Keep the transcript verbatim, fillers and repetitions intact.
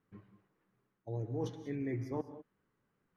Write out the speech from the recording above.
our most inexhaustible